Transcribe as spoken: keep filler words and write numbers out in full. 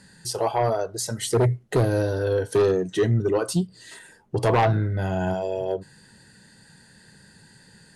صراحة لسه مشترك آه، في الجيم دلوقتي. وطبعا آه،